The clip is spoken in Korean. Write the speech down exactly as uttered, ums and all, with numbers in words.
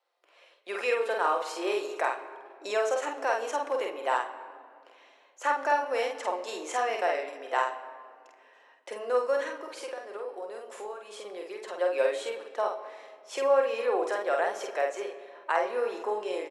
육 일 오전 아홉 시에 이 강, 이어서 삼 강이 선포됩니다. 삼 강 후엔 정기 이사회가 열립니다. 등록은 한국 시간으로 오는 구월 이십육일 저녁 열 시부터 시월 이일 오전 열한 시까지 알유 이천이십일